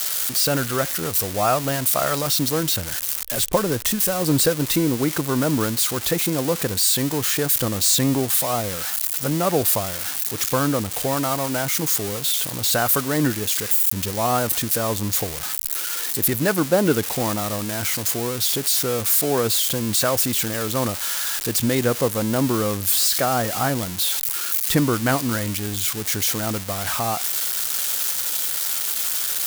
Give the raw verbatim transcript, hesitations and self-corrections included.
I'm Center Director of the Wildland Fire Lessons Learned Center. As part of the two thousand seventeen Week of Remembrance, we're taking a look at a single shift on a single fire, the Nuttall Fire, which burned on the Coronado National Forest on the Safford Ranger District in July of two thousand four. If you've never been to the Coronado National Forest, it's a forest in southeastern Arizona that's made up of a number of sky islands, timbered mountain ranges which are surrounded by hot,